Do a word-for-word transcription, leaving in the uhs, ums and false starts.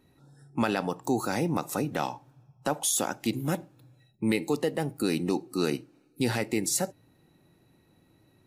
mà là một cô gái mặc váy đỏ, tóc xõa kín mắt. Miệng cô ta đang cười nụ cười như hai tên sắt